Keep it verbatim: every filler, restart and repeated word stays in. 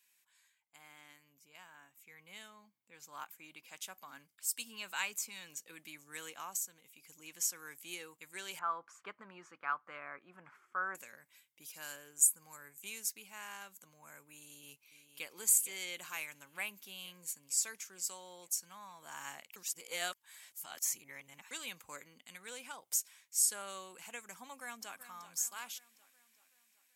And yeah, if you're new, there's a lot for you to catch up on. Speaking of iTunes, it would be really awesome if you could leave us a review. It really helps get the music out there even further, because the more reviews we have, the more we get listed higher in the rankings and search results and all that. Really important, and it really helps. So head over to homoground dot com slash